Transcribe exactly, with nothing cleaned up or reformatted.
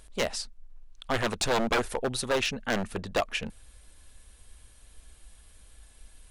Yes, I have a term both for observation and for deduction.